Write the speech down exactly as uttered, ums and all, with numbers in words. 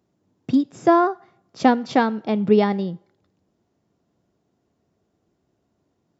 Pizza Cham Cham and Biryani